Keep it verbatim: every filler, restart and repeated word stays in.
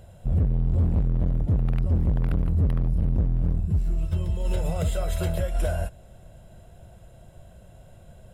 Düşürdüm onu haşhaşlı kekle.